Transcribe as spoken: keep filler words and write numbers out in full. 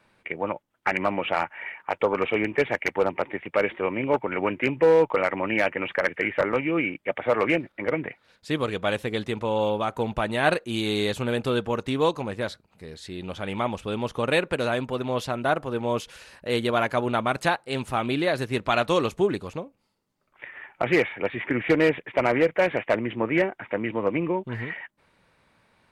que bueno, animamos a, a todos los oyentes a que puedan participar este domingo con el buen tiempo, con la armonía que nos caracteriza el Loio y, y a pasarlo bien, en grande. Sí, porque parece que el tiempo va a acompañar y es un evento deportivo, como decías, que si nos animamos podemos correr, pero también podemos andar, podemos eh, llevar a cabo una marcha en familia, es decir, para todos los públicos, ¿no? Así es, las inscripciones están abiertas hasta el mismo día, hasta el mismo domingo. Uh-huh.